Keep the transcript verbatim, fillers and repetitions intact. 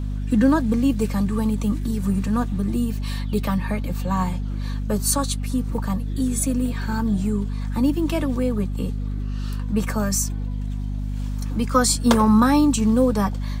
You do not believe they can do anything evil. You do not believe they can hurt a fly. But such people can easily harm you and even get away with it. Because, because in your mind you know that